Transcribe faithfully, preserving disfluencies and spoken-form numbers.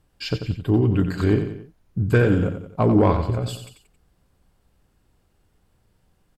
chapiteaux de grès d'El Hawaria.